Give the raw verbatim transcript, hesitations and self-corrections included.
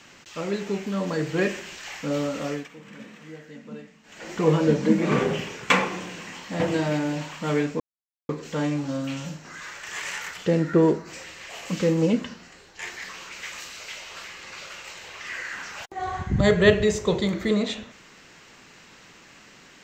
I will cook now my bread. Uh, I will cook at temperature two hundred degrees, and uh, I will put time uh, ten to ten minutes. My bread is cooking finished.